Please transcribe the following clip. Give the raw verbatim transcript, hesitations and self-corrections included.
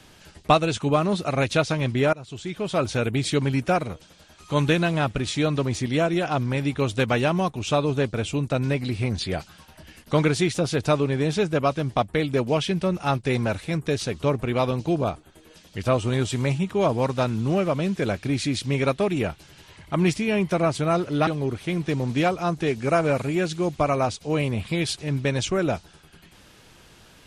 Padres cubanos rechazan enviar a sus hijos al servicio militar. Condenan a prisión domiciliaria a médicos de Bayamo acusados de presunta negligencia. Congresistas estadounidenses debaten papel de Washington ante emergente sector privado en Cuba. Estados Unidos y México abordan nuevamente la crisis migratoria. Amnistía Internacional lanza un urgente mundial ante grave riesgo para las O N Ges en Venezuela.